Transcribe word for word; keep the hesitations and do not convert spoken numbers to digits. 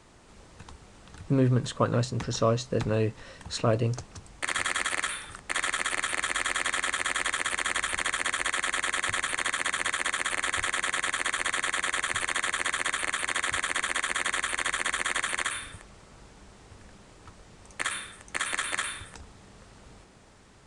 The movement's quite nice and precise, there's no sliding.